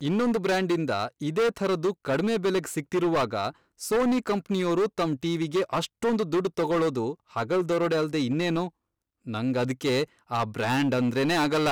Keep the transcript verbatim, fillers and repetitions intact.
ಇನ್ನೊಂದ್ ಬ್ರ್ಯಾಂಡಿಂದ ಇದೇ ಥರದ್ದು ಕಡ್ಮೆ ಬೆಲೆಗ್ ಸಿಗ್ತಿರುವಾಗ ಸೋನಿ ಕಂಪ್ನಿಯೋರು ತಮ್ ಟಿವಿಗೆ ಅಷ್ಟೊಂದ್ ದುಡ್ಡ್ ತಗೊಳೋದು ಹಗಲ್ ದರೋಡೆ ಅಲ್ದೇ ಇನ್ನೇನು? ನಂಗ್ ಅದ್ಕೆ ಆ ಬ್ರ್ಯಾಂಡ್ ಅಂದ್ರೇನೇ ಆಗಲ್ಲ.